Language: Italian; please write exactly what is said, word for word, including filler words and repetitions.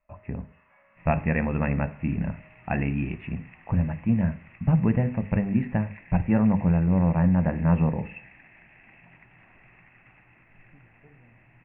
Occhio, partiremo domani mattina alle dieci. Quella mattina Babbo ed Elfo Apprendista partirono con la loro renna dal naso rosso.